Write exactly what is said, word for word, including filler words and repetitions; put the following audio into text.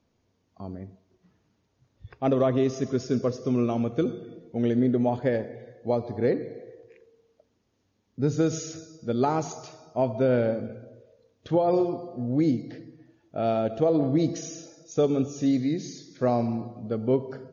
ஆமென். ஆண்டவராகிய இயேசு கிறிஸ்துவின் பரிசுத்தமுள்ள நாமத்தில் உங்களை மீண்டுமாக வாழ்த்துகிறேன். This is the last of the twelve week uh, twelve weeks sermon series from the book